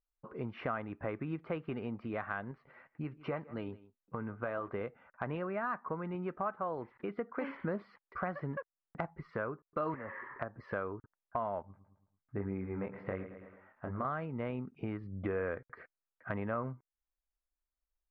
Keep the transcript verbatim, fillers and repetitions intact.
in shiny paper. You've taken it into your hands. You've gently unveiled it. And here we are, coming in your potholes. It's a Christmas present episode, bonus episode of the Movie Mixtape. And my name is Dirk. And you know,